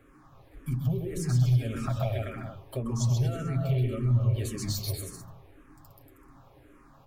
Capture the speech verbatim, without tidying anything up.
y pude salir del jacal como si nada de aquello no hubiese visto.